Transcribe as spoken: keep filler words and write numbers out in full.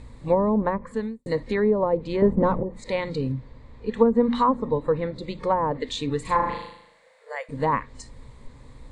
Moral maxims and ethereal ideas notwithstanding, it was impossible for him to be glad that she was happy like that.